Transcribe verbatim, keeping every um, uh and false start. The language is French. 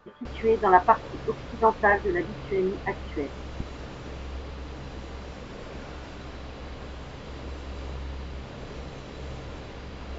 est située dans la partie occidentale de la Lituanie actuelle.